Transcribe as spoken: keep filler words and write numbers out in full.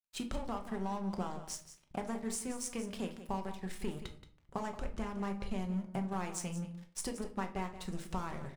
She pulled off her long gloves and let her sealskin cape fall at her feet, while I put down my pen and, rising, stood with my back to the fire.